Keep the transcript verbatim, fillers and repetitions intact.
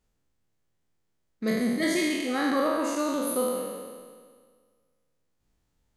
ما تنساش اني كمان بروح الشغل الصبح.